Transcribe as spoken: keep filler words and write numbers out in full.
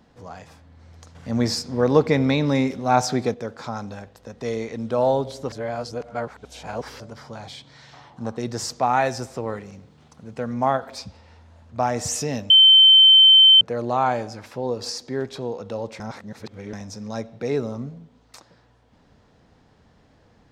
life. And we were looking mainly last week at their conduct, that they indulge the desires that are of the flesh, and that they despise authority, that they're marked by sin, that their lives are full of spiritual adultery, and like Balaam,